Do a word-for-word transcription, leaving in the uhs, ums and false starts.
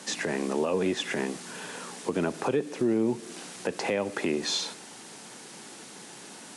string, the low E string. We're going to put it through the tail piece